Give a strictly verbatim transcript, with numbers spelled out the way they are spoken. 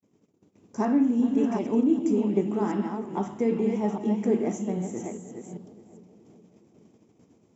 Currently, they can only claim the grant after they have incurred expenses.